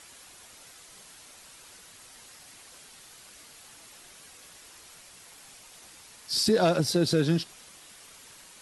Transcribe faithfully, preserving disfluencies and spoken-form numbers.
Se a, se, se a gente